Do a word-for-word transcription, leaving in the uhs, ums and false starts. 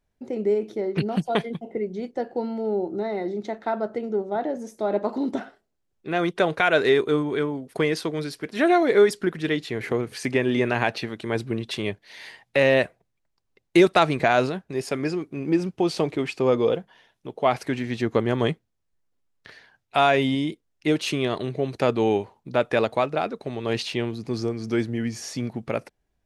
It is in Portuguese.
entender que a- não só a gente acredita, como, né, a gente acaba tendo várias histórias para contar. Não, então, cara, eu, eu, eu conheço alguns espíritos. Já já eu, eu explico direitinho. Deixa eu seguir a linha narrativa aqui mais bonitinha. É, eu tava em casa, nessa mesma, mesma posição que eu estou agora, no quarto que eu dividi com a minha mãe. Aí eu tinha um computador da tela quadrada, como nós tínhamos nos anos dois mil e cinco pra trás.